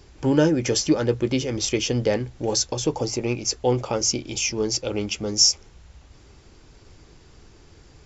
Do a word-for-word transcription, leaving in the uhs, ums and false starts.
Brunei, which was still under British administration then, was also considering its own currency issuance arrangements.